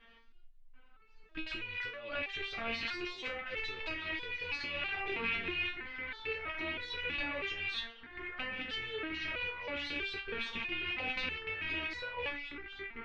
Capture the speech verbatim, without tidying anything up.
Between drill exercises we strive to attain efficiency and outwardly without the use of intelligence. Accumulation of knowledge that is supposed to be ultimate end in itself.